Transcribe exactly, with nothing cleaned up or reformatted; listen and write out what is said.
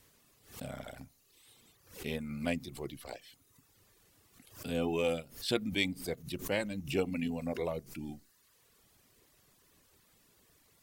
uh, in nineteen forty-five. There were certain things that Japan and Germany were not allowed to